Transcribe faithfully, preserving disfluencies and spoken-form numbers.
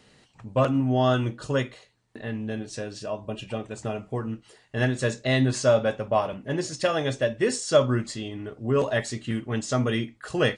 button one, click, and then it says a bunch of junk that's not important, and then it says end sub at the bottom. And this is telling us that this subroutine will execute when somebody clicks